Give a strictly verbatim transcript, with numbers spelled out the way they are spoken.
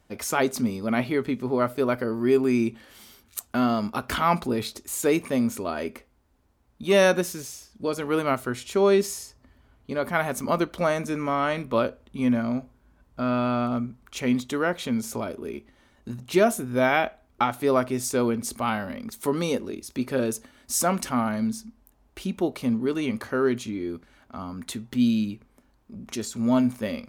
excites me when I hear people who I feel like are really um, accomplished say things like, yeah, this is wasn't really my first choice. You know, I kind of had some other plans in mind, but, you know, um, changed directions slightly. Just that, I feel like is so inspiring, for me at least, because sometimes people can really encourage you um, to be just one thing.